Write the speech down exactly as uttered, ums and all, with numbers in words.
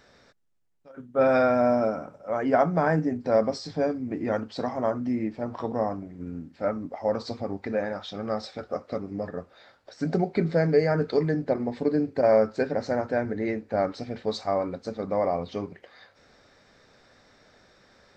طيب آه، يا عم عادي انت بس فاهم يعني بصراحة انا عندي فاهم خبرة عن ال- فاهم حوار السفر وكده يعني عشان انا سافرت اكتر من مرة. بس انت ممكن فاهم ايه يعني تقول لي انت المفروض انت تسافر اصلا هتعمل ايه؟ انت مسافر فسحة ولا تسافر دول على شغل؟